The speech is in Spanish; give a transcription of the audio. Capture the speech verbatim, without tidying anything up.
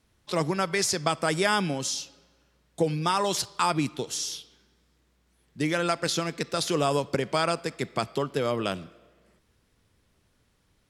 Algunas veces batallamos con malos hábitos. Dígale a la persona que está a su lado: prepárate que el pastor te va a hablar.